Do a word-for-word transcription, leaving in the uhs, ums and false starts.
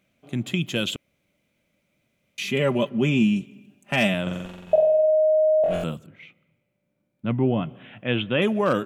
can teach us to share what we have with others. Number one, as they work